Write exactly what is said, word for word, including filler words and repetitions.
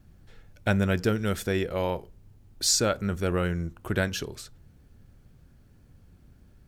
And then I don't know if they are certain of their own credentials.